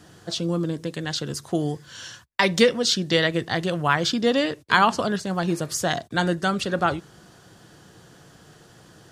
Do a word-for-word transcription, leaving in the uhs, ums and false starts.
touching women and thinking that shit is cool. I get what she did. I get I get why she did it. I also understand why he's upset. Now the dumb shit about you